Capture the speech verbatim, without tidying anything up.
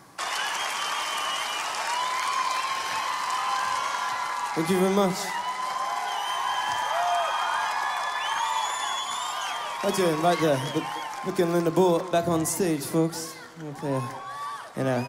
Thank you very much. I'd like to invite the, the Vic and Linda Bull back on stage, folks. Okay. And uh